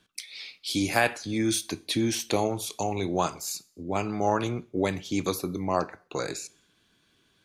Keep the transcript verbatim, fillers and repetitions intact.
He had used the two stones only once, one morning when he was at the market-place.